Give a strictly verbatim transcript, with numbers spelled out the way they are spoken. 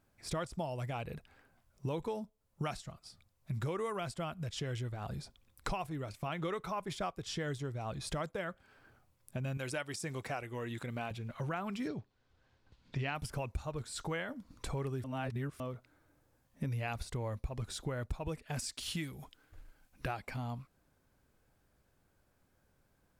Start small like I did. Local restaurants. And go to a restaurant that shares your values. Coffee restaurant. Fine. Go to a coffee shop that shares your values. Start there. And then there's every single category you can imagine around you. The app is called Public Square. Totally live mode in the App Store. Public Square. public s q dot com.